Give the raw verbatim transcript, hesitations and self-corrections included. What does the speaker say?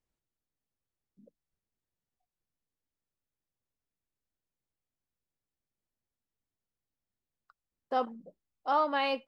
طب اه معاك.